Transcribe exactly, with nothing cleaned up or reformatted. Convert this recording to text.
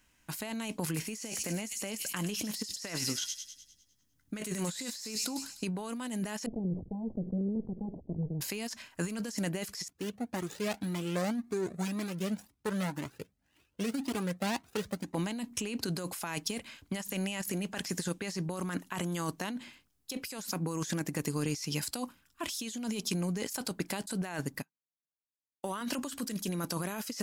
συγγραφέα να υποβληθεί σε εκτενές τεστ ανίχνευσης ψεύδους. Με τη δημοσίευσή του, η Μπόρμαν εντάσσεται ανοιχτά στο κίνημα κατά της πορνογραφίας, δίνοντας συνεντεύξεις τύπου παρουσία μελών του Women Against Pornography. Λίγο καιρό μετά, φρεσκοτυπωμένα κλιπ του Doug Facker, μια ταινία στην ύπαρξη της οποίας η Μπόρμαν αρνιόταν και ποιος θα μπορούσε να την κατηγορήσει γι' αυτό, αρχίζουν να διακινούνται στα τοπικά τσοντάδικα. Ο άνθρωπος που την κινηματογράφησε